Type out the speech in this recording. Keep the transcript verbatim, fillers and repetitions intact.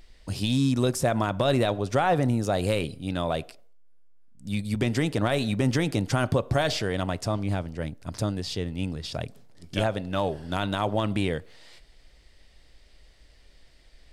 he looks at my buddy that was driving. He's like, hey, you know, like, you, you've been drinking, right? You've been drinking, trying to put pressure. And I'm like, tell him you haven't drank. I'm telling this shit in English. Like, you yeah. haven't, no, not, not one beer.